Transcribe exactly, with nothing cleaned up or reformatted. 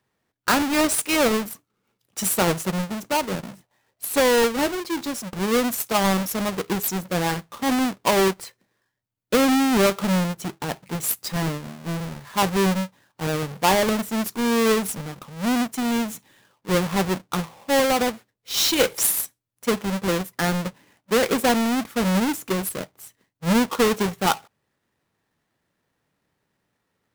and your skills to solve some of these problems. So why don't you just brainstorm some of the issues that are coming out in your community at this time? We're having uh, violence in schools, in our communities. We're having a whole lot of shifts taking place, and there is a need for new skill sets, new creative thought.